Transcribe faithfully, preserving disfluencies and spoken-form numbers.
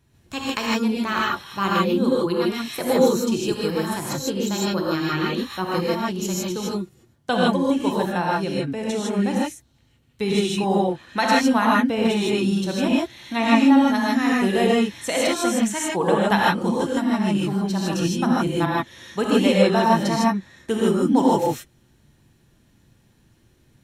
Thạch Anh nhân tạo và đến nửa cuối năm sẽ bổ sung chỉ tiêu kế hoạch sản xuất kinh doanh của nhà máy vào kế hoạch kinh doanh chung. Tổng công ty cổ phần bảo hiểm Petrolimex Petrico, mã chứng khoán pê giê i cho biết ngày hai mươi lăm tháng hai tới đây sẽ chốt danh sách cổ đông tạm ứng cổ tức năm hai nghìn không trăm mười chín bằng tiền mặt với tỷ lệ mười ba phần trăm, tương ứng một cổ